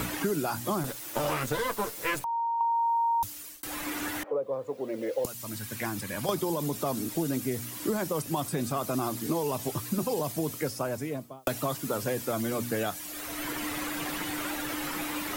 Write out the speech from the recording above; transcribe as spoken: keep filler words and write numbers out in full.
Kyllä. No, on se joku... Tuleekohan sukunimi olettamisesta känsereä? Voi tulla, mutta kuitenkin yksitoista matsin saatana nolla, nolla putkessa ja siihen päälle kaksikymmentäseitsemän minuuttia. Ja